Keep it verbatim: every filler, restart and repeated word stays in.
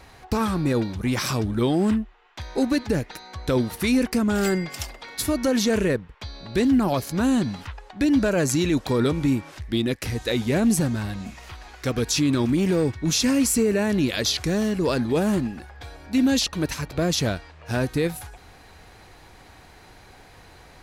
طعمة وريحة ولون، وبدك توفير كمان. تفضل جرب بن عثمان، بن برازيلي وكولومبي بنكهة أيام زمان. كابتشينو وميلو وشاي سيلاني أشكال وألوان. دمشق مدحت باشا، هاتف